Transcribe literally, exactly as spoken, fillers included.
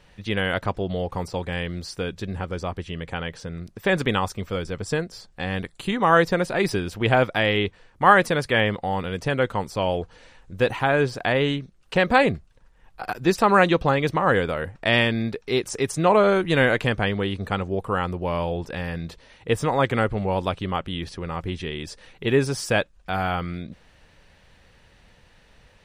you know, a couple more console games that didn't have those R P G mechanics, and the fans have been asking for those ever since. And cue Mario Tennis Aces. We have a Mario Tennis game on a Nintendo console that has a campaign. Uh, this time around, you're playing as Mario, though, and it's it's not a you know a campaign where you can kind of walk around the world, and it's not like an open world like you might be used to in R P Gs. It is a set. Um,